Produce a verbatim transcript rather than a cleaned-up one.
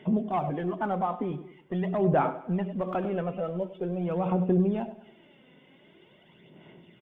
مقابل انه انا بعطيه اللي اودع نسبه قليله مثلا نص في المية واحد في المية